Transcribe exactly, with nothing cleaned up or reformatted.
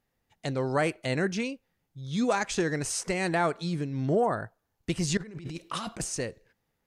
and the right energy, you actually are going to stand out even more because you're going to be the opposite